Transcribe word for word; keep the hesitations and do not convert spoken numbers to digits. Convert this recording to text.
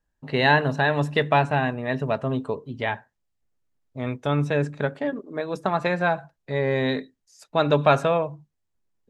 Que ah, no sabemos qué pasa a nivel subatómico y ya. Entonces, creo que me gusta más esa. Eh, cuando pasó.